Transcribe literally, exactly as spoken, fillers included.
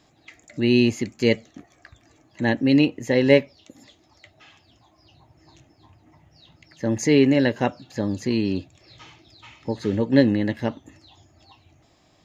วี สิบเจ็ด ขนาดมินิไซส์เล็กสองสี่นี่แหละครับสองสี่หกศูนย์หกหนึ่งนี่นะครับ